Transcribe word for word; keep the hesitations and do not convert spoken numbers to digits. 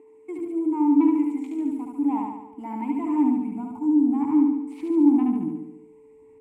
उनाव माखासे सोलोंसाफोरा लानाय राहानि बिबांखौ नुना आं सोमोनांदों।